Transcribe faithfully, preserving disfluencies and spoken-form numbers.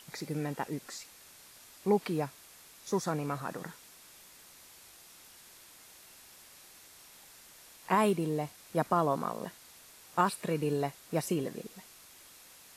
kaksikymmentäyksi. Lukija Susani Mahadura. Äidille ja Palomalle, Astridille ja Silville.